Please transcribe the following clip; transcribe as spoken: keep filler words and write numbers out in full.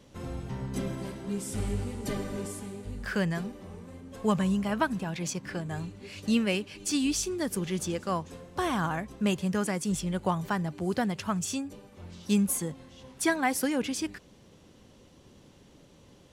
可能，我们应该忘掉这些可能，因为基于新的组织结构，拜耳每天都在进行着广泛的、不断的创新，因此，将来所有这些可